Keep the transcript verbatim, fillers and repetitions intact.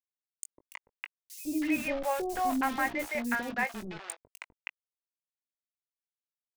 Tsi yibɔ to amadede aŋgbaɖiɖi me.